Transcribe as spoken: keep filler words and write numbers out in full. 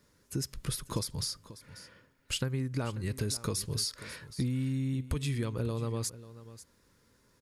To jest po prostu kosmos. Przynajmniej dla mnie to jest kosmos. I podziwiam Elona Muska